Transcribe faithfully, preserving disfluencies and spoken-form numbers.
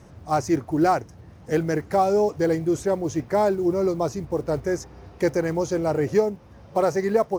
a circular. El mercado de la industria musical, uno de los más importantes que tenemos en la región, para seguirle apoyando.